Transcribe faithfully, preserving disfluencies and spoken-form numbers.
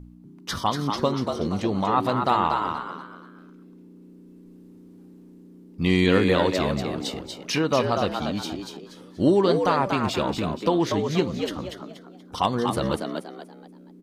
长川恐就麻烦大了。女儿了解母亲，知道她的脾气，无论大病小病都是应承，旁人怎么